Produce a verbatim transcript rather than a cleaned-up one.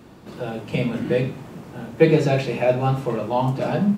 uh, came with Big. Uh, Big has actually had one for a long time.